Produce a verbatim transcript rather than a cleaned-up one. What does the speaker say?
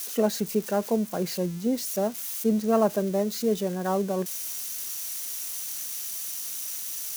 classificar com paisatgista dins de la tendència general del